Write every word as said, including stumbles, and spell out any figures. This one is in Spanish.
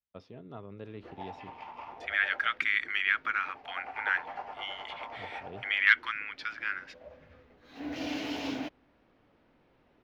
¿Pasión? ¿A dónde elegirías ir? Sí, mira, yo creo que me iría para Japón un año y, y Ok. me iría con muchas ganas.